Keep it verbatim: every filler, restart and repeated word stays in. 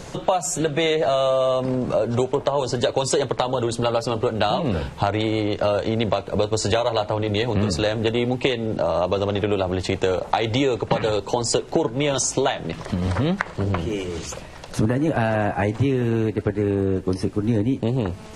Lepas lebih um, dua puluh tahun sejak konsert yang pertama seribu sembilan ratus sembilan puluh enam, hmm. hari uh, ini bersejarah lah tahun ini eh, untuk hmm. Slam. Jadi mungkin uh, Abang Zamani dulu lah boleh cerita idea kepada konsert Kurnia Slam ni. Hmm. Okay. Sebenarnya uh, idea daripada konsert Kurnia ni hmm.